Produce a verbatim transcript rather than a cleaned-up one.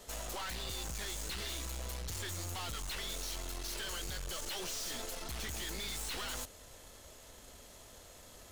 Why he ain't take me? Sitting by the beach, staring at the ocean, kicking these raps.